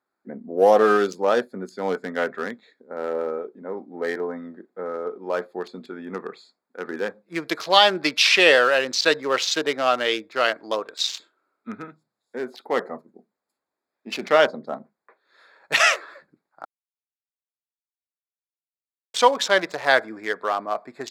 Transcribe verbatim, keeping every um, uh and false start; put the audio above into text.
I mean, water is life, and it's the only thing I drink. Uh, you know, ladling uh, life force into the universe every day. You've declined the chair, and instead you are sitting on a giant lotus. Mm-hmm. It's quite comfortable. You should try it sometime. So excited to have you here, Brahma, because